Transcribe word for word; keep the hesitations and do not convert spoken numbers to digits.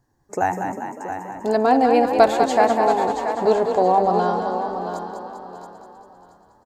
Для мене він в першу чергу дуже поламана